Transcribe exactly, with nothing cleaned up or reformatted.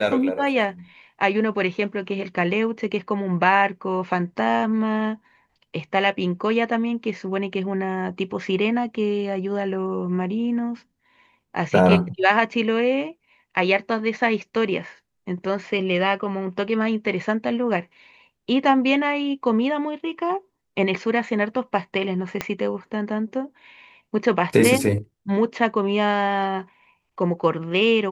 claro, poquito claro. allá. Hay uno, por ejemplo, que es el Caleuche, que es como un barco fantasma. Está la Pincoya también, que supone que es una tipo sirena que ayuda a los marinos. Así que Claro. si vas a Chiloé, hay hartas de esas historias. Entonces le da como un toque más interesante al lugar. Y también hay comida muy rica. En el sur hacen hartos pasteles, no sé si te gustan tanto. Mucho Sí, sí, pastel, sí. mucha comida como cordero.